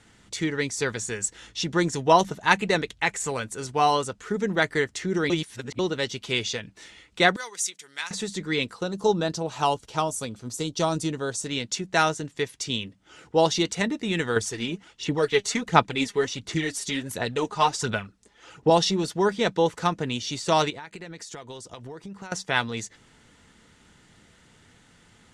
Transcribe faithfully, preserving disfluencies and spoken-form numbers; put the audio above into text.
tutoring services. She brings a wealth of academic excellence as well as a proven record of tutoring for the field of education. Gabrielle received her master's degree in clinical mental health counseling from Saint John's University in two thousand fifteen. While she attended the university, she worked at two companies where she tutored students at no cost to them. While she was working at both companies, she saw the academic struggles of working class families